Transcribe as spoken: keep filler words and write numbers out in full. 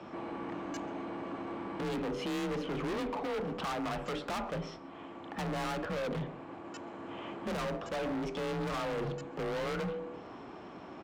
You can see this was really cool at the time I first got this, and now I could, you know, play these games when I was bored.